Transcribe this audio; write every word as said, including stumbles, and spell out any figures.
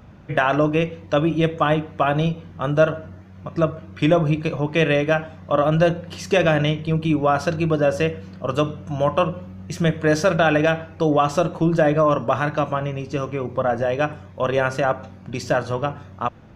डालोगे तभी ये पाइप पानी अंदर मतलब फिलअप ही होके रहेगा और अंदर खिसकेगा नहीं, क्योंकि वाशर की वजह से। और जब मोटर इसमें प्रेशर डालेगा तो वाशर खुल जाएगा और बाहर का पानी नीचे होके ऊपर आ जाएगा और यहाँ से आप डिस्चार्ज होगा। आप